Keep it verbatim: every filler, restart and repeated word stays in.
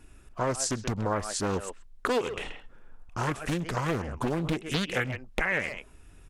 I said to myself, good, I think I am going to eat and bang.